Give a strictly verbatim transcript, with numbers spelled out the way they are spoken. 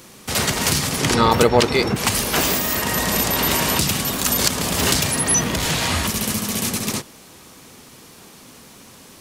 No, pero ¿por qué?